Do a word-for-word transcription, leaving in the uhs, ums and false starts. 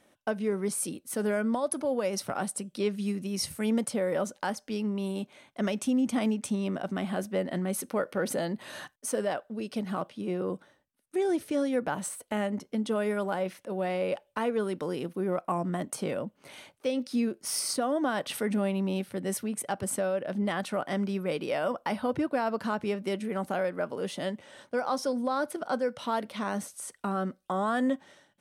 of your receipt. So there are multiple ways for us to give you these free materials, us being me and my teeny tiny team of my husband and my support person, so that we can help you really feel your best and enjoy your life the way I really believe we were all meant to. Thank you so much for joining me for this week's episode of Natural M D Radio. I hope you'll grab a copy of The Adrenal Thyroid Revolution. There are also lots of other podcasts um, on